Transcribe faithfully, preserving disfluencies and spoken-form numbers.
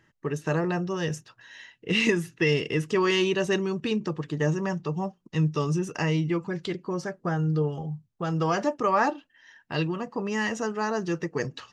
por estar hablando de esto. Este, es que voy a ir a hacerme un pinto porque ya se me antojó. Entonces, ahí yo cualquier cosa, cuando, cuando vaya a probar alguna comida de esas raras, yo te cuento.